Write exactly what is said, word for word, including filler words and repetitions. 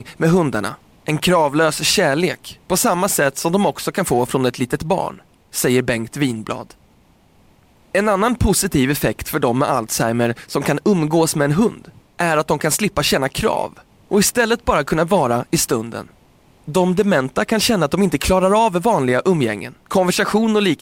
med hundarna. En kravlös kärlek på samma sätt som de också kan få från ett litet barn, säger Bengt Winblad. En annan positiv effekt för de med Alzheimer som kan umgås med en hund är att de kan slippa känna krav och istället bara kunna vara i stunden. De dementa kan känna att de inte klarar av vanliga umgängen, konversation och liknande